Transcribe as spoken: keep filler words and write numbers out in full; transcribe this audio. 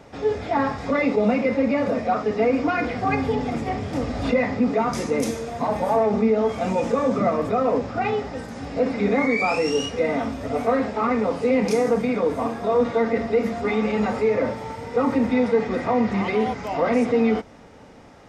Great, we'll make it together. Got the date? March fourteenth and fifteenth. Check, you got the date. I'll borrow wheels and we'll go, girl, go. Crazy. Let's give everybody this scam. For the first time, you'll see and hear the Beatles on closed-circuit big screen in the theater. Don't confuse this with home T V or anything you...